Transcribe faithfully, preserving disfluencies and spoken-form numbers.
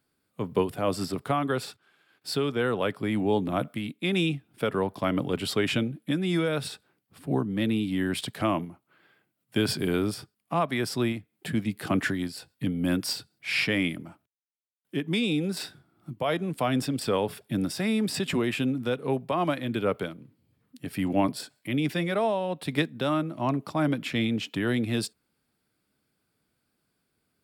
of both houses of Congress, so there likely will not be any federal climate legislation in the U S for many years to come. This is, obviously, to the country's immense shame. It means Biden finds himself in the same situation that Obama ended up in. If he wants anything at all to get done on climate change during his